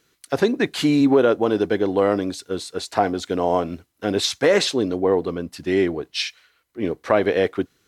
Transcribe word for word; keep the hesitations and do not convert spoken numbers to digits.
I think the key, with one of the bigger learnings as, as time has gone on, and especially in the world I'm in today, which, you know, private equity